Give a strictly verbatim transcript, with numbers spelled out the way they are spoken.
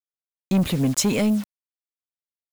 Implementering